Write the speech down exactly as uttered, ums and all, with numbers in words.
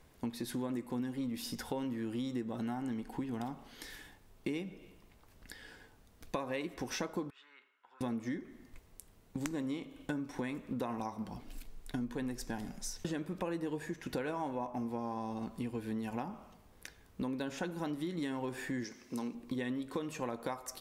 Donc c'est souvent des conneries, du citron, du riz, des bananes, mes couilles, voilà. Et pareil, pour chaque objet revendu, vous gagnez un point dans l'arbre, un point d'expérience. J'ai un peu parlé des refuges tout à l'heure, on va, on va y revenir là. Donc dans chaque grande ville, il y a un refuge. Donc il y a une icône sur la carte